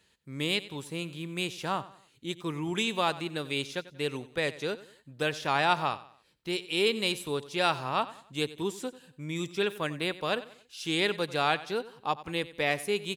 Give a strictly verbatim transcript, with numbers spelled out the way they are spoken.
में तुसें गी म्हेशा इक रूढ़िवादी नवेशक दे रूपै च दर्शाया हा ते एह् नेईं सोचेआ हा जे तुस म्यूचुअल फंडें पर शेयर बजार च अपने पैसे गी